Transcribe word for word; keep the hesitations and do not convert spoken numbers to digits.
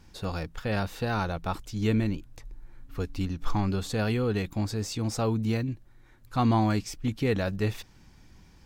serait prêt à faire à la partie yéménite? Faut-il prendre au sérieux les concessions saoudiennes? Comment expliquer la défaite